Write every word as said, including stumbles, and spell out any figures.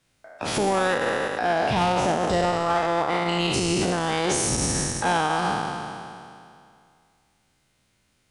for uh, cows that were dead on arrival, and we need to euthanize uh,